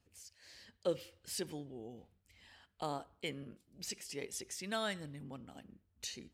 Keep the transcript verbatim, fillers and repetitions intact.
of civil war uh, in sixty-eight sixty-nine and in nineteen two